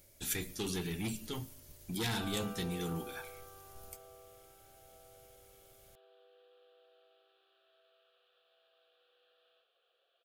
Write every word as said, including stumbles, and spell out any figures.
Los efectos del edicto ya habían tenido lugar.